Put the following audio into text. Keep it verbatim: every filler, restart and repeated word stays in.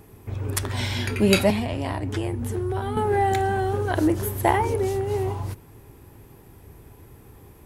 We get to hang out again tomorrow. I'm excited.